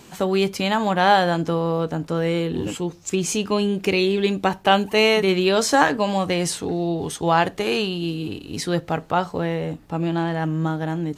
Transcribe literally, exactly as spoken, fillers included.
Zoe, estoy enamorada tanto, tanto de su físico increíble, impactante de diosa, como de su, su arte y, y su desparpajo. Es para mí una de las más grandes.